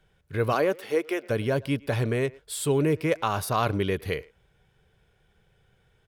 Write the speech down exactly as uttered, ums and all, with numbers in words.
روایت ہے کہ دریا کی تہہ میں سونے کے آثار ملے تھے۔